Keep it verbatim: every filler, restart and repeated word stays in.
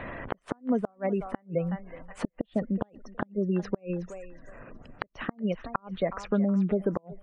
The sun was already sending a sufficient light under these waves. The tiniest objects remained visible.